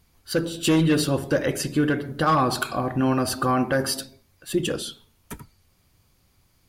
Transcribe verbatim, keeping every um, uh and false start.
Such changes of the executed task are known as context switches.